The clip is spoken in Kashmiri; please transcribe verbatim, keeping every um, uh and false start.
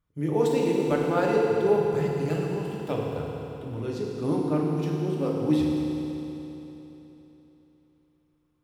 مےٚ اوس نہٕ ییٚمہ بٹوارِ دۄہ بینک یلہٕ روزنُک توقع تہٕ ملٲزم کٲم کرُن وُچھِتھ گوس بہٕ رُوزِتھ ۔